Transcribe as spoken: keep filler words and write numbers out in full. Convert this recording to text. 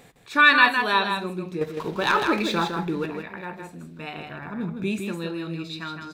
Trying not to laugh is going to be difficult, but I'm pretty sure I can do it. I got this in the bag. I've been beasting Lily on these challenges